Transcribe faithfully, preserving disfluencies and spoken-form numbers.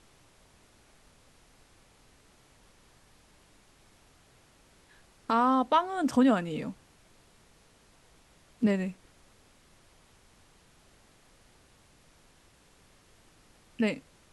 아, 빵은 전혀 아니에요. 네네. 네.